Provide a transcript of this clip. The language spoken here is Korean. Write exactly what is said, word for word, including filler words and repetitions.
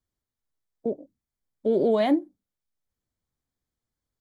오 오오엔?